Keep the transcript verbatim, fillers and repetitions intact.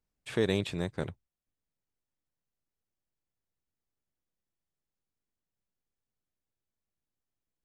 Diferente, né, cara?